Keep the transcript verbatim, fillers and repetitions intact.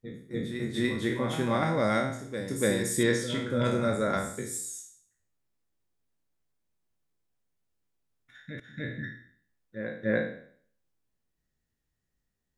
de, de, de continuar lá, muito bem, se esticando nas árvores. É, é,